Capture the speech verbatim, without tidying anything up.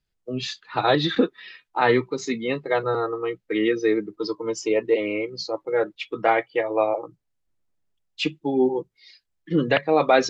um estágio, aí eu consegui entrar na, numa empresa, e depois eu comecei a D M só para, tipo, dar aquela, tipo, dar aquela base